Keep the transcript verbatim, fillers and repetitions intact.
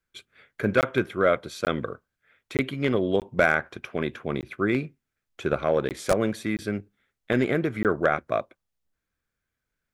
conducted throughout December, taking in a look back to twenty twenty-three, to the holiday selling season, and the end-of-year wrap-up.